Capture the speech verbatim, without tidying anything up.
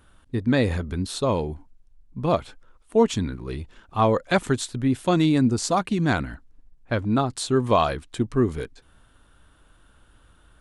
It may have been so, but fortunately, our efforts to be funny in the Saki manner have not survived to prove it.